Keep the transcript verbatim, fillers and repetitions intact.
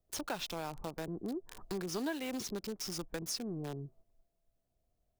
Zuckersteuer verwenden, um gesunde Lebensmittel zu subventionieren.